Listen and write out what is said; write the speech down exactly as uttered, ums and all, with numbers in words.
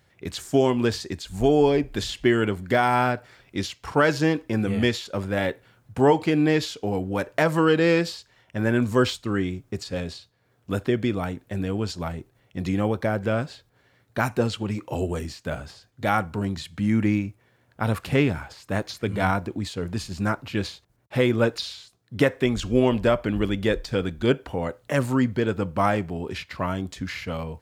It's formless. It's void. The Spirit of God is present in the yeah. midst of that brokenness or whatever it is. And then in verse three, it says, let there be light, and there was light. And do you know what God does? God does what he always does. God brings beauty out of chaos. That's the mm-hmm. God that we serve. This is not just, hey, let's get things warmed up and really get to the good part. Every bit of the Bible is trying to show